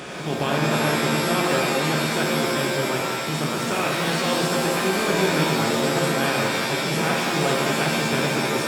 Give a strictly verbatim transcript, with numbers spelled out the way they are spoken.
People buying the high end software, and then the second things are like, he's a massage, and it's all this stuff, like, I know what he's making, like, it doesn't matter. Like, he's actually, like, it's actually benefiting